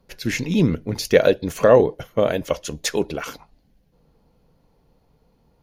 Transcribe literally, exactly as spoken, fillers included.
Zwischen ihm und der alten Frau war einfach zum Totlachen.